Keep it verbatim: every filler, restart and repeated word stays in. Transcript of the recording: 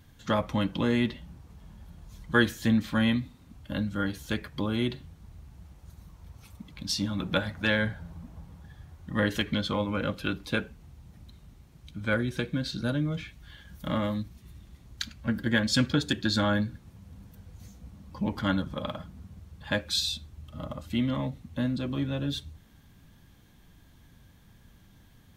drop point blade, very thin frame and very thick blade. You can see on the back there, very thickness all the way up to the tip. Very thickness, is that English? Um, again, simplistic design, cool kind of uh, hex uh, female ends, I believe that is.